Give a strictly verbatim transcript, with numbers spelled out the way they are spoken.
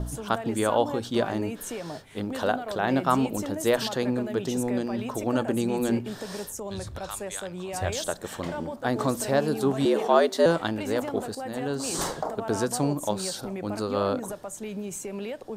hatten wir auch hier einen im kleinen Rahmen unter sehr strengen Bedingungen, Corona-Bedingungen, Konzert stattgefunden. Ein Konzert, so wie heute, eine sehr professionelle Besetzung aus unserer